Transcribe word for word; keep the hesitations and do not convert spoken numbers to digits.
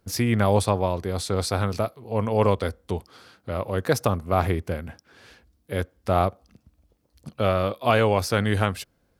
siinä osavaltiossa, jossa häneltä on odotettu oikeastaan vähiten, että Iowassa ja New Hampshire